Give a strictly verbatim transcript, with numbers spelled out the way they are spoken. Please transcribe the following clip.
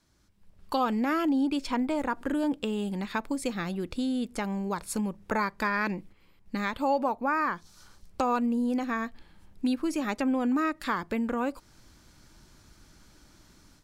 ก่อนหน้านี้ดิฉันได้รับเรื่องเองนะคะผู้เสียหายอยู่ที่จังหวัดสมุทรปราการนะคะโทรบอกว่าตอนนี้นะคะมีผู้เสียหายจำนวนมากค่ะเป็นร้อย